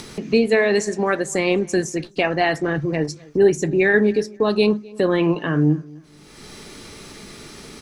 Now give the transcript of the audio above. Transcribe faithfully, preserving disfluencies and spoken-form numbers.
These are, this is more of the same. So this is a cat with asthma who has really severe mucus plugging, filling um,